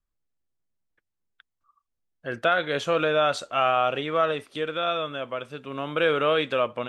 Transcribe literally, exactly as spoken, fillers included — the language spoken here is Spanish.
El tag, eso le das arriba a la izquierda donde aparece tu nombre, bro, y te lo pone